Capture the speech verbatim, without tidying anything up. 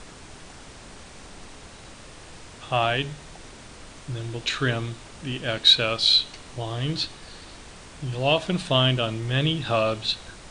hide, and then we'll trim the excess lines. You'll often find on many hubs